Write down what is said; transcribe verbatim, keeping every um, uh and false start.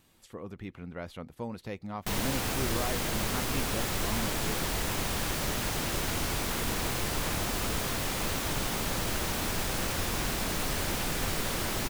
for other people in the restaurant. The phone is taking off in a minute. Food arrives and happy just on